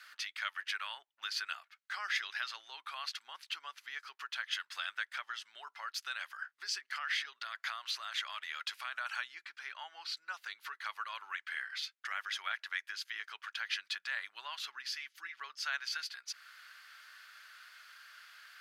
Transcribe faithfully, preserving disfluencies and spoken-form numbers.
Warranty coverage at all? Listen up. CarShield has a low-cost month-to-month vehicle protection plan that covers more parts than ever. Visit carshield.com slash audio to find out how you could pay almost nothing for covered auto repairs. Drivers who activate this vehicle protection today will also receive free roadside assistance.